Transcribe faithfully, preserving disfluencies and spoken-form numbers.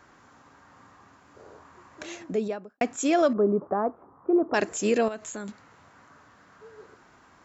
Да я бы хотела бы летать, телепортироваться.